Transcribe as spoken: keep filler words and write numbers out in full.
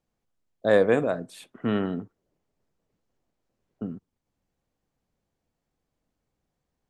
É verdade. Hum. Hum.